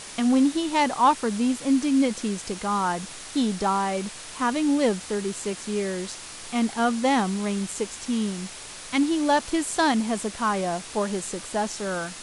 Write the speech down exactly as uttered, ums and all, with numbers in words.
And when he had offered these indignities to God, he died, having lived thirty-six years, and of them reigned sixteen. And he left his son Hezekiah for his successor.